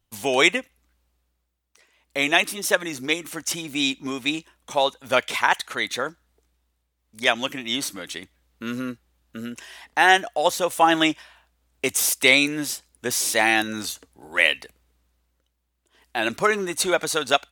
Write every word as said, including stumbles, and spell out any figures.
Void, a nineteen seventies made-for-T V movie called The Cat Creature. Yeah, I'm looking at you, Smoochie. Mm-hmm, mm-hmm. And also, finally, It Stains the Sands Red. And I'm putting the two episodes up